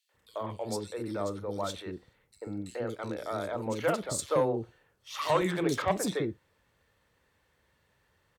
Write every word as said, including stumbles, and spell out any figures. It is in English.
uh, almost eighty dollars to go watch it in, in I mean, uh, Alamo Drafthouse. So how are you going to compensate?